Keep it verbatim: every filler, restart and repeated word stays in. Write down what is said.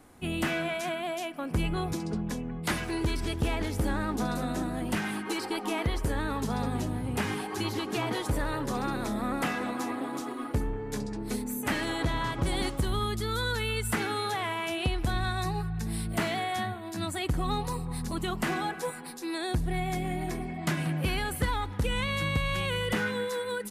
Yeah, contigo. Diz que queres também. Diz que queres também. Diz que queres também. Será que tudo isso é em vão? Eu não sei como o teu corpo me prende.